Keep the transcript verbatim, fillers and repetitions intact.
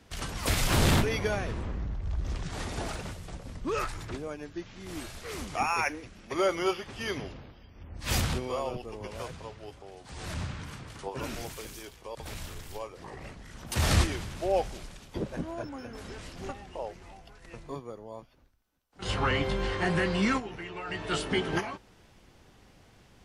Three guys. Леня, беги. А, бля, ну я же кинул. Да, вот только сейчас сработало. Должно было, по идее, сразу звали. И сбоку. Взорвался. And then you will be learning to speak.